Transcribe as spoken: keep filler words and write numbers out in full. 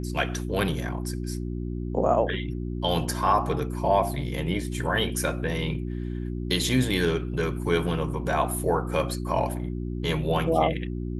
It's like twenty ounces. Wow. On top of the coffee. And these drinks, I think, it's usually the, the equivalent of about four cups of coffee in one wow. can.